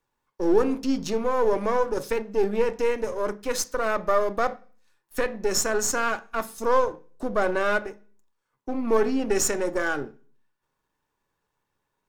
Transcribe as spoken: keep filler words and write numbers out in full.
o wonti jimowo mawɗo fedde wi'etende orchestra baobab fedde salsa afro kubanaɓe ummorinde Sénégal.